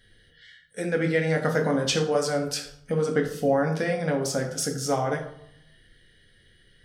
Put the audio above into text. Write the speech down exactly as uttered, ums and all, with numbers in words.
In the beginning at Café con Leche, wasn't, it was a big foreign thing, and it was like this exotic